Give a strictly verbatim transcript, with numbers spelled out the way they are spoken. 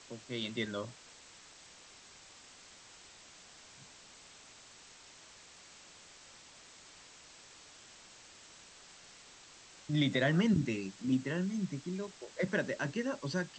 Ok, entiendo. Literalmente, literalmente, qué loco. Espérate, ¿a qué edad? O sea,